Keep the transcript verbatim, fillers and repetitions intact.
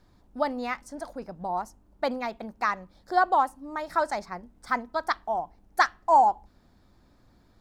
วันนี้ฉันจะคุยกับบอสเป็นไงเป็นกันคือบอสไม่เข้าใจฉันฉันก็จะออกจะออก